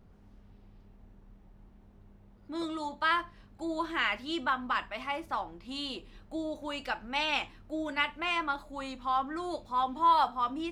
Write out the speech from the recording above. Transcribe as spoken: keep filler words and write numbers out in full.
มึงรู้ปะกูหาที่บำบัดไปให้สองที่กูคุยกับแม่กูนัดแม่มาคุยพร้อมลูกพร้อมพ่อพร้อมพี่